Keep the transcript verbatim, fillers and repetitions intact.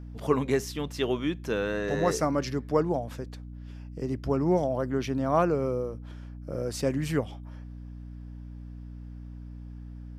prolongation, tir au but. Euh... Pour moi, c'est un match de poids lourd en fait. Et les poids lourds, en règle générale, euh, euh, c'est à l'usure.